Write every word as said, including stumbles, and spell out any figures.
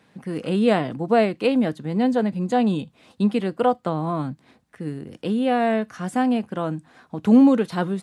그 에이알 모바일 게임이었죠. 몇 년 전에 굉장히 인기를 끌었던 그 에이알 가상의 그런 동물을 잡을